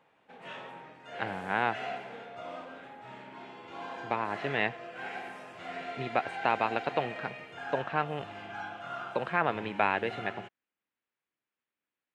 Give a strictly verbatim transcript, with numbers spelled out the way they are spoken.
อ่าบาร์ใช่ไหมมีบาร์สตาร์บัคแล้วก็ตรงข้างตรงข้างตรงข้ามมันมีบาร์ด้วยใช่ไหมตรง